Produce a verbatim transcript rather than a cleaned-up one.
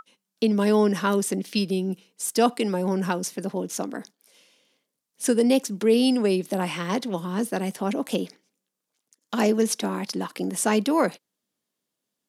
in my own house and feeling stuck in my own house for the whole summer. So the next brainwave that I had was that I thought, okay, I will start locking the side door.